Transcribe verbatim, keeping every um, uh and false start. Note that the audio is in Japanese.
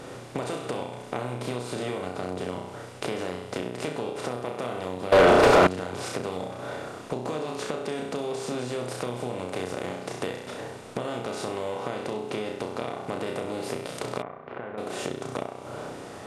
まあ、ちょっと暗記をするような感じの経済っていう結構にパターンに分かれるって感じなんですけど、僕はどっちかというと数字を使う方の経済をやってて、まあ、なんかその、はい、統計とか、まあ、データ分析とか機械学習とか